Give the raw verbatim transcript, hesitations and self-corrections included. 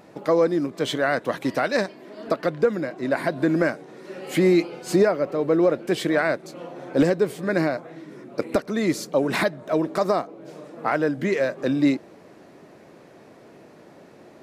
القوانين والتشريعات وحكيت عليها، تقدمنا إلى حد ما في صياغة أو بلورة تشريعات الهدف منها التقليص أو الحد أو القضاء على البيئة اللي